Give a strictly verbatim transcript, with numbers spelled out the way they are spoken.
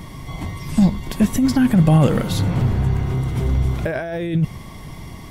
Oh, that thing's not gonna bother us. I... I